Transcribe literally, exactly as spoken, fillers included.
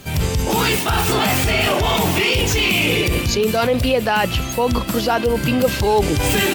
O espaço é seu, ouvinte! Sem dó nem piedade, fogo cruzado no pinga-fogo.